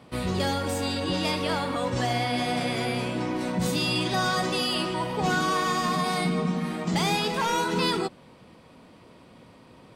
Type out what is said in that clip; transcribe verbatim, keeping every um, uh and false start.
有喜也有悲，喜乐的不欢，悲痛的无。